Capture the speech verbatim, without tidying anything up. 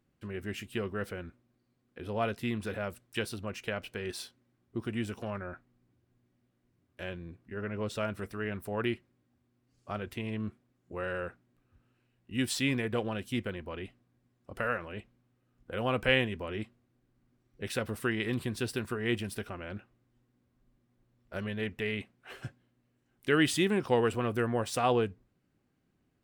I mean, if you're Shaquille Griffin, there's a lot of teams that have just as much cap space who could use a corner. And you're going to go sign for three and forty on a team where you've seen they don't want to keep anybody, apparently. They don't want to pay anybody, except for free inconsistent free agents to come in. I mean, they, they their receiving core was one of their more solid